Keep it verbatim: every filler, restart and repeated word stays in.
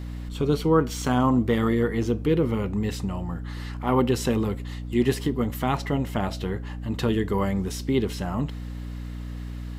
So this word sound barrier is a bit of a misnomer. I would just say, look, you just keep going faster and faster until you're going the speed of sound.